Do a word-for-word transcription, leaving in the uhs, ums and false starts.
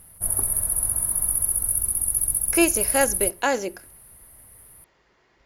kathy хасби азик